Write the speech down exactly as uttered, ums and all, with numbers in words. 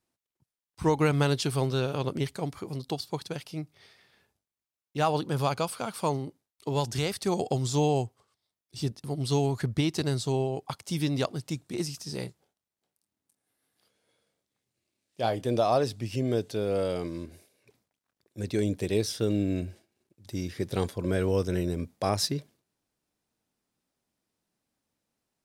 programmanager van, de, van het Meerkamp, van de topsportwerking. Ja, wat ik me vaak afvraag van, wat drijft jou om zo, om zo gebeten en zo actief in die atletiek bezig te zijn? Ja, ik denk dat alles begint met, uh, met je interesse die getransformeerd worden in een passie.